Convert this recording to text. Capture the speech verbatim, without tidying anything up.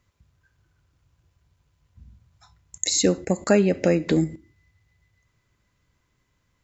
все пока я пойду